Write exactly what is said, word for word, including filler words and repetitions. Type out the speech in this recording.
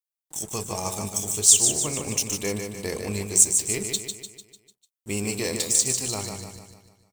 Gruppe waren Professoren und Studenten der Universität, wenige interessierte Laien.